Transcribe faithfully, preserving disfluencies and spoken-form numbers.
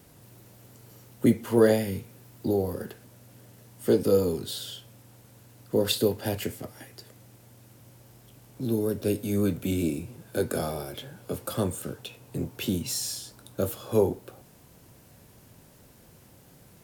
We pray, Lord, for those who are still petrified. Lord, that you would be a God of comfort and peace, of hope.